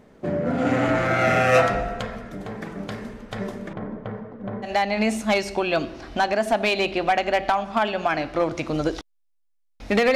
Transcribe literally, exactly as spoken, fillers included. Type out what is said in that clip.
Saint Antony's ഹൈസ്കൂളിലും നഗരസഭയിലേക്ക് Vadakara town ഹാളിലുമാണ് പ്രവർത്തിക്കുന്നത്.